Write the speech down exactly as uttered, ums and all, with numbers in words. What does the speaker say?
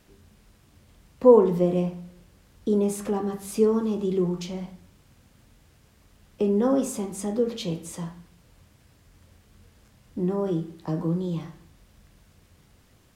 polvere in esclamazione di luce, e noi senza dolcezza, noi agonia.